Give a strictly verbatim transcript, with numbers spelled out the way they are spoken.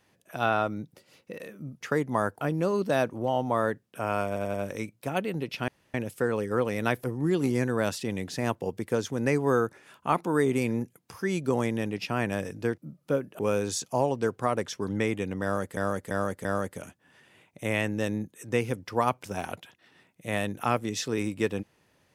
Um, trademark. I know that Walmart uh, got into China fairly early, and I have a really interesting example because when they were operating pre going into China, their but was all of their products were made in America, America, America, America, and then they have dropped that, and obviously you get an